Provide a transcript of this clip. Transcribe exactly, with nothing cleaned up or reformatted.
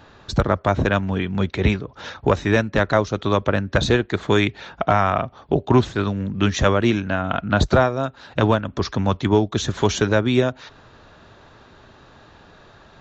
Este rapaz era moi moi querido. O accidente, a causa todo aparenta ser que foi a, o cruce dun, dun xabaril na, na estrada e, bueno, pois que motivou que se fose da vía